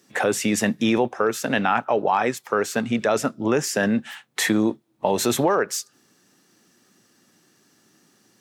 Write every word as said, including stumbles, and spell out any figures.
because he's an evil person and not a wise person, he doesn't listen to Moses' words.